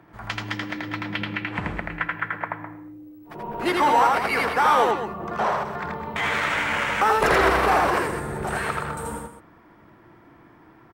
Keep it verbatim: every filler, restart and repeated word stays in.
Nikolak is down!